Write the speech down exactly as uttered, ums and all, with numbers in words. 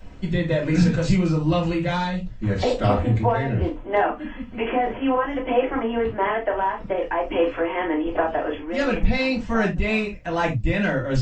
He did that, Lisa, because he was a lovely guy. Yeah, stocking containers. No, because he wanted to pay for me. He was mad at the last date I paid for him, and he thought that was really... Yeah, but paying for a date like dinner or